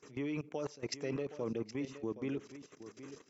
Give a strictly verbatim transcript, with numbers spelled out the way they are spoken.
Viewing posts extended from the bridge were built